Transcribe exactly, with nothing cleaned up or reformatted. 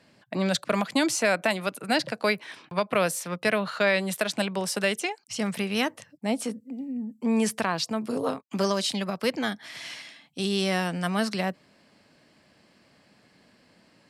Немножко промахнемся. Таня, вот знаешь, какой вопрос? Во-первых, не страшно ли было сюда идти? Всем привет. Знаете, не страшно было. Было очень любопытно. И, на мой взгляд,